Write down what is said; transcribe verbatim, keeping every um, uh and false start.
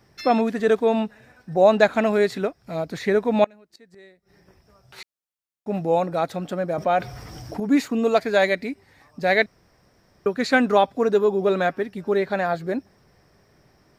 পুষ্পা মুভিতে যেরকম বন দেখানো হয়েছিল তো সেরকম মনে হচ্ছে যে এরকম বন গা ছমছমে ব্যাপার, খুবই সুন্দর লাগছে জায়গাটি। জায়গার লোকেশন ড্রপ করে দেবো গুগল ম্যাপের, কী করে এখানে আসবেন।